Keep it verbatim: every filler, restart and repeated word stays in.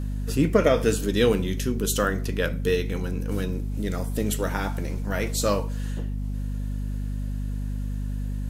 He put out this video when YouTube was starting to get big and when, when you know, things were happening, right? So